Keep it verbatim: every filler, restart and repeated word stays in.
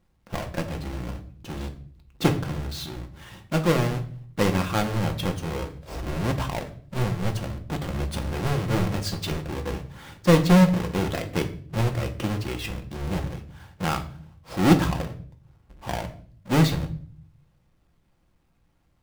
好，大概就是就是健康的食物。那个贝塔憨哦叫做胡桃，因为我们从不同的种类，因为我们在吃坚果类，在坚果类来对，应该经济上营养的。那胡桃，好，有什么？